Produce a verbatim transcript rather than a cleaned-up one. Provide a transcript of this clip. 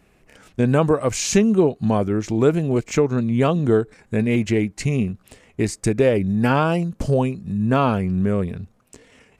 The number of single mothers living with children younger than age eighteen is today nine point nine million.